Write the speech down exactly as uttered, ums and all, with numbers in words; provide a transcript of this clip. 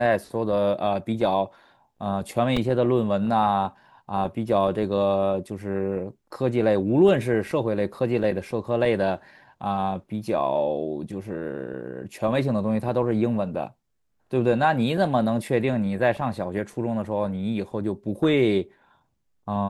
在所有的呃比较呃权威一些的论文呐啊，比较这个就是科技类，无论是社会类、科技类的、社科类的啊，比较就是权威性的东西，它都是英文的，对不对？那你怎么能确定你在上小学、初中的时候，你以后就不会？